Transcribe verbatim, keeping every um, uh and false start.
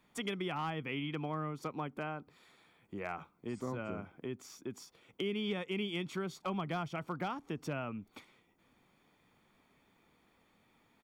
Is it going to be a high of eighty tomorrow or something like that? Yeah, it's uh, it's it's any uh, any interest. Oh my gosh, I forgot that. Um,